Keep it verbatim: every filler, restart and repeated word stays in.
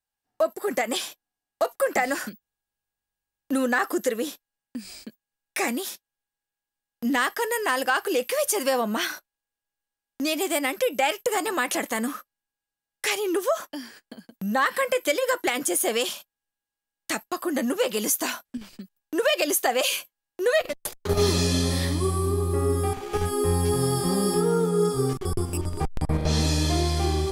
ఒప్పుకుంటానే ఒప్పుకుంటాను నువ్వు నా కూతురువి కానీ నాకన్నా నాలుగు ఆకులు ఎక్కువే చదివావమ్మా నేనేదేనంటే డైరెక్ట్ గానే మాట్లాడతాను కానీ నువ్వు నాకంటే తెలివిగా ప్లాన్ చేసావే తప్పకుండా నువ్వే గెలుస్తావు నువ్వే గెలుస్తావే నువ్వే